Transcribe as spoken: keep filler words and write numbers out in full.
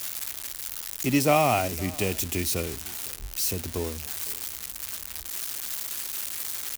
"It is I who dared to do so," said the boy.